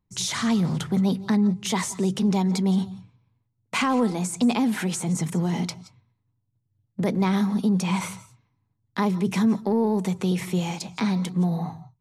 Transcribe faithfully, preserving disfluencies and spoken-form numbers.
child when they unjustly condemned me. Powerless in every sense of the word. But now, in death, I've become all that they feared and more.